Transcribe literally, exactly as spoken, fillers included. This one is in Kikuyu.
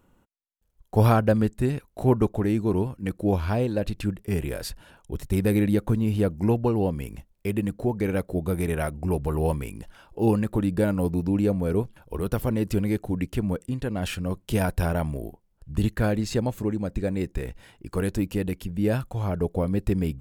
Kũhanda mĩtĩ kũndũ kũrĩ igũrũ nĩkuo high latitude areas gũtiteithagĩrĩria kũnyihia global warming, ĩndĩ nĩ kuongerera kuongagĩrĩra global warming. Ũũ nĩ kũringana na ũthuthuria mwerũ ũrĩa ũtabanĩtio nĩ gĩkundi kĩmwe international kĩa ataaramu. Thirikari cia mabũrũri matiganĩte ikoretwo ikĩendekithia kũhandwo kwa mĩtĩ mĩingĩ